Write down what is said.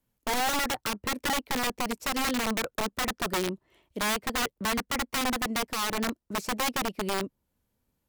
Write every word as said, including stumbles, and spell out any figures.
നിങ്ങളോട് അഭ്യർത്ഥനയ്ക്കുള്ള തിരിച്ചറിയൽ നമ്പർ ഉൾപ്പെടുത്തുകയും രേഖകൾ വെളിപ്പെടുത്തേണ്ടതിന്റെ കാരണം വിശദീകരിക്കുകയും